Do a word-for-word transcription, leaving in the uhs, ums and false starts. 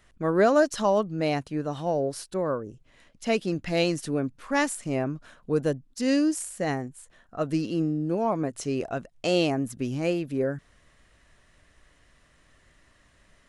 Marilla told Matthew the whole story, taking pains to impress him with a due sense of the enormity of Anne's behavior.